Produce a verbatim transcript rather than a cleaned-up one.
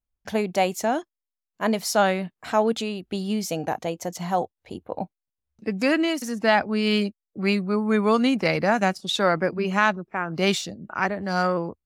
include data? And if so, how would you be using that data to help people? The good news is that we we we will need data, that's for sure, but we have a foundation. I don't know